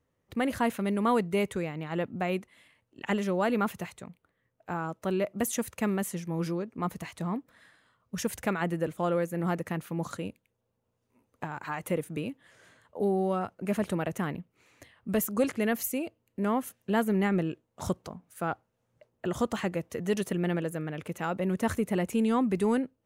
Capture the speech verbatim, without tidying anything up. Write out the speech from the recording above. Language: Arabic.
ماني خايفة منه، ما وديته يعني على بعيد على جوالي، ما فتحته. آه طلع بس شفت كم مسج موجود ما فتحتهم، وشفت كم عدد الفولورز، إنه هذا كان في مخي آه هعترف به، وقفلته مرة تانية. بس قلت لنفسي نوف لازم نعمل خطة. فالخطة حقت ديجيتال مينيماليزم من الكتاب إنه تاخدي ثلاثين يوم بدون